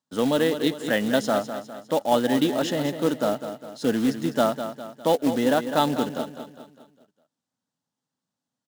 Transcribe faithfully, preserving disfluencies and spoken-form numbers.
जो मरे एक फ्रेंड आसा तो ऑलरेडी अशें हें करता, सर्वीस दिता, तो उबेराक काम करता.